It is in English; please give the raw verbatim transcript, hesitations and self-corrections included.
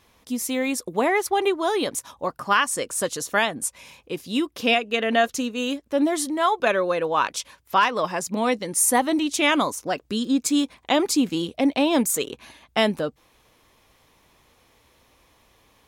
series, Where is Wendy Williams? Or classics such as Friends. If you can't get enough T V, then there's no better way to watch. Philo has more than seventy channels like B E T, M T V, and A M C. And the